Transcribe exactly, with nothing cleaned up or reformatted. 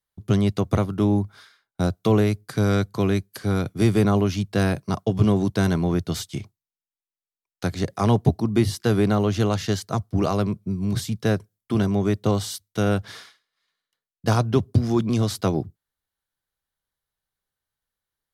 plnit opravdu tolik, kolik vy vynaložíte na obnovu té nemovitosti. Takže ano, pokud byste vynaložila šest a půl, ale musíte tu nemovitost dát do původního stavu.